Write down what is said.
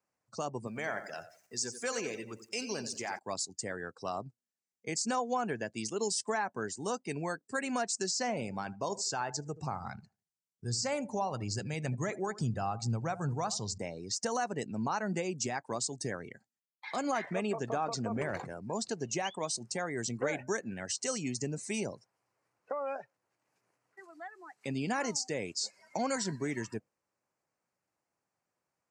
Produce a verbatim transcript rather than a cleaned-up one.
Club of America is affiliated with England's Jack Russell Terrier Club. It's no wonder that these little scrappers look and work pretty much the same on both sides of the pond. The same qualities that made them great working dogs in the Reverend Russell's day is still evident in the modern-day Jack Russell Terrier. Unlike many of the dogs in America, most of the Jack Russell Terriers in Great Britain are still used in the field. In the United States, owners and breeders...